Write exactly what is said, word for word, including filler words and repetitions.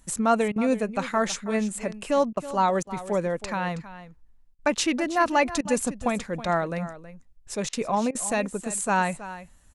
His mother knew that the harsh winds had killed the flowers before their time, but she did not like to disappoint her darling, so she only said with a sigh,